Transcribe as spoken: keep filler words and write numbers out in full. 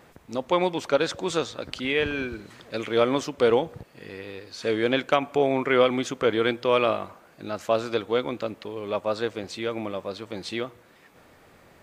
No podemos buscar excusas, aquí el, el rival nos superó, eh, se vio en el campo un rival muy superior en todas la, en las fases del juego, en tanto la fase defensiva como la fase ofensiva.